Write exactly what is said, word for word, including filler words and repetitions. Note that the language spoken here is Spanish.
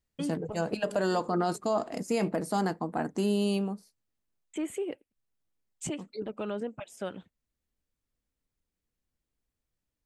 O sea, Y yo, y lo, pero lo conozco, eh, sí, en persona, compartimos. sí, sí, sí, Ok. lo conoce en persona.